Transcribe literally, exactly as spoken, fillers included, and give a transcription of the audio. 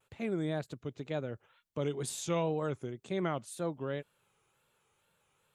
pain in the ass to put together, but it was so worth it. It came out so great.